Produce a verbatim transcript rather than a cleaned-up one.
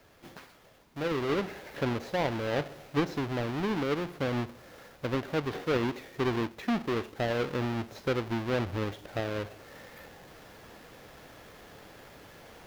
motor from the sawmill. This is my new motor from a thing called the Freight. It is a two horsepower instead of the one horsepower.